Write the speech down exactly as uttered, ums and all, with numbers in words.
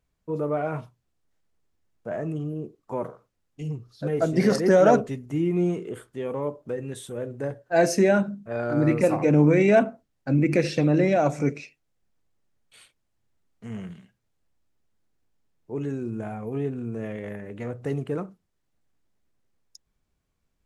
ده بقى في انهي قارة؟ ماشي، اديك يا ريت لو اختيارات. تديني اختيارات لان السؤال ده اسيا، آه امريكا صعب. الجنوبيه، امريكا الشماليه، افريقيا. مم. قول ال قول الاجابات تاني كده.